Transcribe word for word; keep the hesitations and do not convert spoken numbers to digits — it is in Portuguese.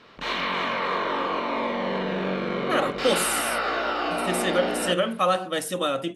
Cara, pô, você vai, você vai me falar que vai ser uma